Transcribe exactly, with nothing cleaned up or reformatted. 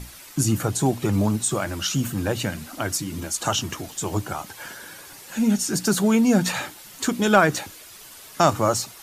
Sie verzog den Mund zu einem schiefen Lächeln, als sie ihm das Taschentuch zurückgab. »Jetzt ist es ruiniert. Tut mir leid.« »Ach was«,